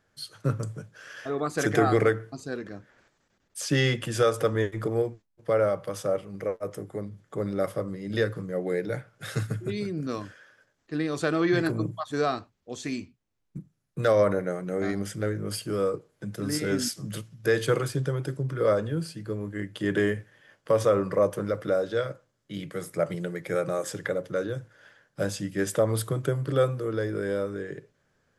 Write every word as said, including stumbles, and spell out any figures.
Algo más Se te cercano, ocurre, más cerca. sí, quizás también como para pasar un rato con, con la familia, con mi abuela. Lindo. Qué lindo. O sea, no Y viven en tu como, misma ciudad, ¿o sí? no, no, no, no Ah, vivimos en la misma ciudad. qué Entonces, lindo. r- de hecho, recientemente cumplió años y como que quiere pasar un rato en la playa y pues a mí no me queda nada cerca de la playa. Así que estamos contemplando la idea